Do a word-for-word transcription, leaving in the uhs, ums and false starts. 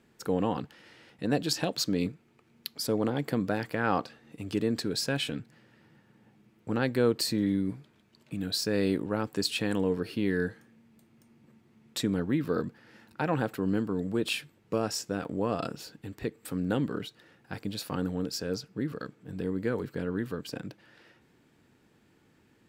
what's going on. And that just helps me. So when I come back out and get into a session, when I go to, you know, say route this channel over here to my reverb, I don't have to remember which bus that was and pick from numbers. I can just find the one that says reverb, and there we go. We've got a reverb send.